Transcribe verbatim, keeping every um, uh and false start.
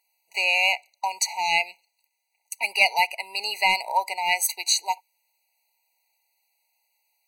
there on time and get like a minivan organised, which like